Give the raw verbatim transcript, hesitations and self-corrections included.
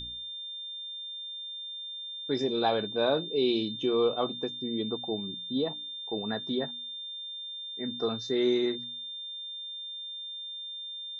Pues eh, la verdad, eh, yo ahorita estoy viviendo con mi tía, con una tía, entonces